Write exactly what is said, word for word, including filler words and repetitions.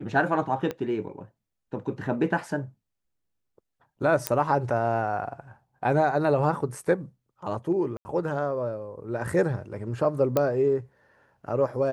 مش عارف انا اتعاقبت ليه والله. طب كنت خبيت احسن. لا الصراحة انت، انا انا لو هاخد ستيب على طول هاخدها لاخرها، لكن مش هفضل بقى ايه، اروح